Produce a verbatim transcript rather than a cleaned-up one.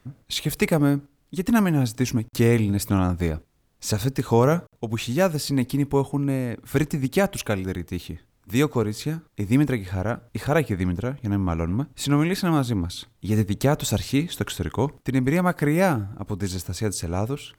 σκεφτήκαμε γιατί να μην αναζητήσουμε και Έλληνες στην Ολλανδία. Σε αυτή τη χώρα, όπου χιλιάδες είναι εκείνοι που έχουν βρει τη δικιά τους καλύτερη τύχη. Δύο κορίτσια, η Δήμητρα και η Χαρά, η Χαρά και η Δήμητρα, για να μην μαλώνουμε, συνομιλήσανε μαζί μας για τη δικιά τους αρχή στο εξωτερικό, την εμπειρία μακριά από τη ζεστασία της Ελλάδος